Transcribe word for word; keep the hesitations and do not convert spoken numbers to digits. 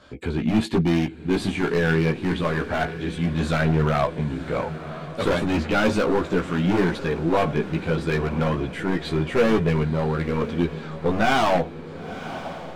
Because it used to be, this is your area, here's all your packages, you design your route and you go. Okay. So for these guys that worked there for years, they loved it because they would know the tricks of the trade, they would know where to go, what to do. Well, now